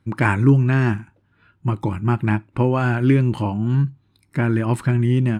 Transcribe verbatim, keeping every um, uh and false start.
การล่วงหน้ามาก่อนมากนักเพราะว่าเรื่องของการเลย์ออฟครั้งนี้เนี่ย